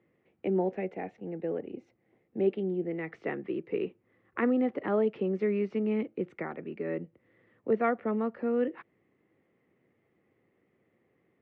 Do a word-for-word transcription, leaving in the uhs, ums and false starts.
in multitasking abilities, making you the next M V P. I mean, if the L A Kings are using it, it's gotta be good. With our promo code